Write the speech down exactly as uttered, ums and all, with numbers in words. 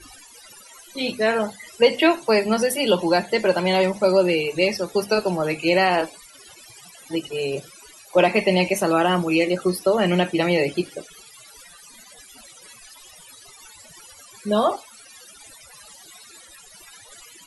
Sí, claro. De hecho, pues no sé si lo jugaste, pero también había un juego de, de eso, justo como de que era, de que Coraje tenía que salvar a Muriel y justo en una pirámide de Egipto. ¿No?